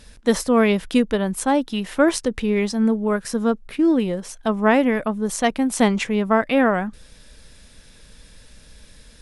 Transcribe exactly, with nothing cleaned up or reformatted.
The story of Cupid and Psyche first appears in the works of Apuleius, a writer of the second century of our era.